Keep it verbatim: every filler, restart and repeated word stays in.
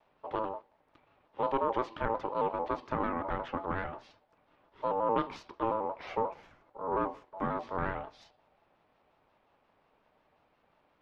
But he didn't just care to even just to learn about your grass. He mixed in truth with those rays.